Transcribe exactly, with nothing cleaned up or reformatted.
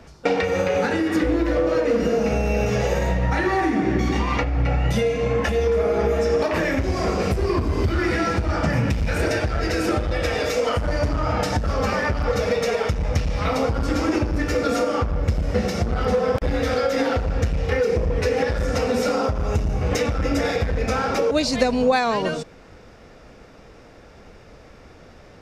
Wish them well.